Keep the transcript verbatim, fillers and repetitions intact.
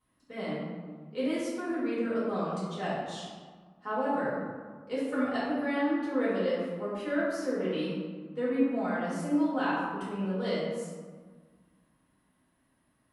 been, it is for the reader alone to judge. However, if from epigram, derivative, or pure absurdity there be born a single laugh between the lids,